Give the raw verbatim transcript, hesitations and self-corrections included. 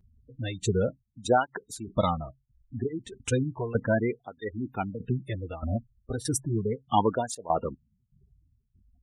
നയിച്ചത് Jack സ്ലിപ്പറാണ്. Great train കൊള്ളക്കാരെ അദ്ദേഹം കണ്ടെത്തി എന്നതാണ് പ്രശസ്തിയുടെ അവകാശവാദം.